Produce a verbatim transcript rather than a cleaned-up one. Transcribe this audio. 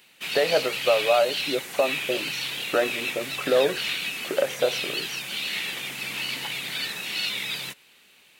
They have a variety of contents, ranging from clothes to accessories.